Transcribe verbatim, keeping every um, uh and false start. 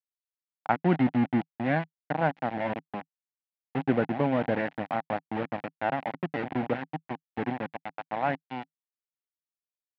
Aku dididiknya keras sama ortu. Terus tiba-tiba mulai dari SMA kelas dua sampai sekarang ortu kayak berubah gitu, jadi nggak pernah nakal lagi.